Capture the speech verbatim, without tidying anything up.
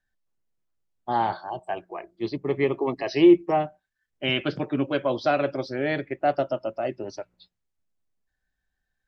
Ajá, tal cual. Yo sí prefiero como en casita, eh, pues porque uno puede pausar, retroceder, que ta, ta, ta, ta, ta, y todo eso.